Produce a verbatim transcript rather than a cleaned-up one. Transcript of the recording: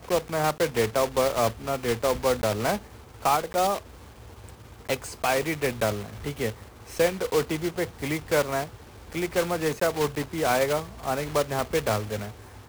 आपको अपना यहाँ पे डेट ऑफ बर्थ अपना डेट ऑफ बर्थ डालना है, कार्ड का एक्सपायरी डेट डालना है, ठीक है। सेंड ओटीपी पे क्लिक करना है। क्लिक करना जैसे आप ओटीपी आएगा, आने के बाद यहाँ पे डाल देना है।